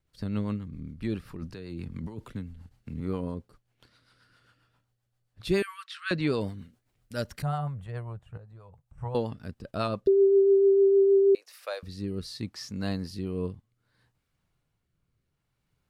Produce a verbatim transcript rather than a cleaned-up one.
Afternoon, beautiful day in Brooklyn, New York. j roots radio dot com, j roots radio pro at the app, eight five zero six nine zero